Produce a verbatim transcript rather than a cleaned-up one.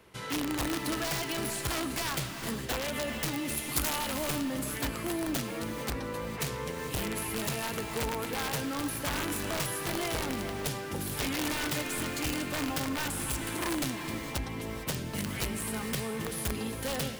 Motorvägens skugga, en överdomsskär Holmenstation. Inserade gårdar någonstans på Österlen, och fyllan växer till på Måndags krog. En ensam Volvo sliter